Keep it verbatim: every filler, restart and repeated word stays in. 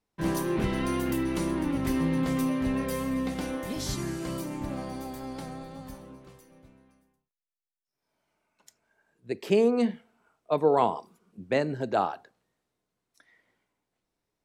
The king of Aram, Ben-Hadad.